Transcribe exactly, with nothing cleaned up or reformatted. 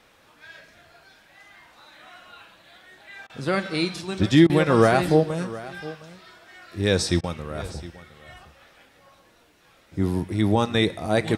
Is there an age limit? Did you win a raffle, man? Yes, he won the raffle. Yes, he won the raffle. He he won the I Could